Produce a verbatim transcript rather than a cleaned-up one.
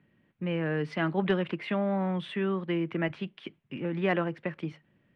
Mais euh, c'est un groupe de réflexion sur des thématiques euh, liées à leur expertise.